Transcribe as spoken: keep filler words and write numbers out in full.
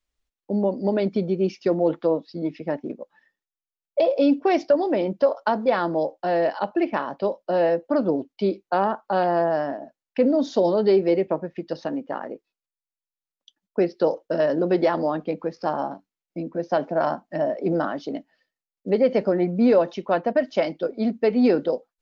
un mo- momenti di rischio molto significativo. E in questo momento abbiamo eh, applicato eh, prodotti a, eh, che non sono dei veri e propri fitosanitari. Questo eh, lo vediamo anche in questa in quest'altra eh, immagine. Vedete con il bio al cinquanta per cento il periodo